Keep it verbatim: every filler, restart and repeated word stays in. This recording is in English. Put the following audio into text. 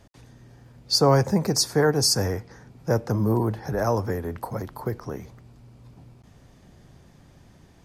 So I think it's fair to say that the mood had elevated quite quickly.